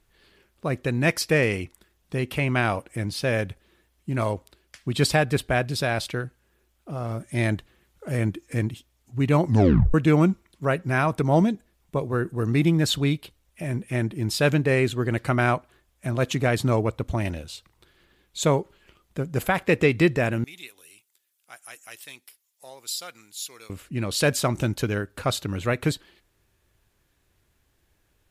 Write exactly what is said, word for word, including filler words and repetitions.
Like the next day, they came out and said, you know, we just had this bad disaster, uh, and and and we don't know what we're doing right now at the moment, but we're we're meeting this week, and and in seven days we're going to come out and let you guys know what the plan is. So the the fact that they did that immediately, I, I, I think all of a sudden sort of, you know, said something to their customers, right? Because